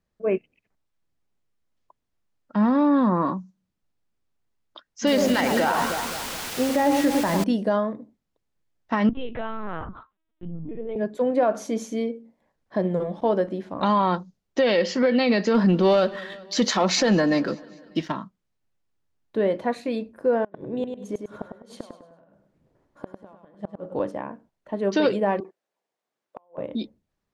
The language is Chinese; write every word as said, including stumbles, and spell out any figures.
味。哦，所以是哪个啊？应该是梵蒂冈，梵蒂冈啊，嗯，就是那个宗教气息很浓厚的地方。哦，对，是不是那个就很多去朝圣的那个地方？对，它是一个面积很小的、很小很小的国家，它就被意就大利包围。